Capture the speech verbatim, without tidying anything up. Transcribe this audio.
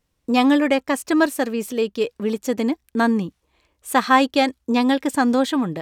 ഞങ്ങളുടെ കസ്റ്റമർ സർവീസിലേക്ക് വിളിച്ചതിന് നന്ദി. സഹായിക്കാൻ ഞങ്ങൾക്ക് സന്തോഷമുണ്ട്.